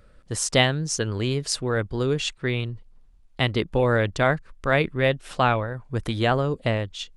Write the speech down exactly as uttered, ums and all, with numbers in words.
The stems and leaves were a bluish green, and it bore a dark, bright red flower with a yellow edge.